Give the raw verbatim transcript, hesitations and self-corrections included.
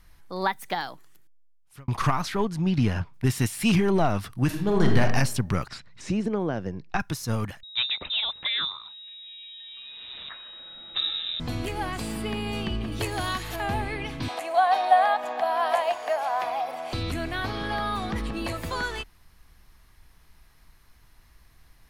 Let's go. From Crossroads Media, this is See Hear Love with Melinda Estabrooks, Season eleven, Episode... You are seen, you are heard, you are loved by God. You're not alone, you're fully...